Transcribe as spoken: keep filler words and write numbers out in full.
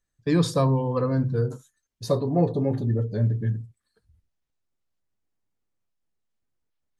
E io stavo veramente, è stato molto molto divertente, quindi.